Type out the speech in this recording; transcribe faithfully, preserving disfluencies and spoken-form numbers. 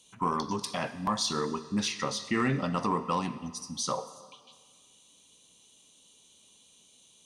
Burr looked at Mercer with mistrust, fearing another rebellion against himself.